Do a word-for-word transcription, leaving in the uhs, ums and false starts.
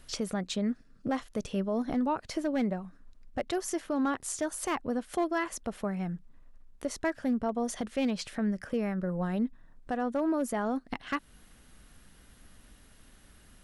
his luncheon, left the table, and walked to the window. But Joseph Wilmot still sat with a full glass before him. The sparkling bubbles had vanished from the clear amber wine, but although Moselle, at half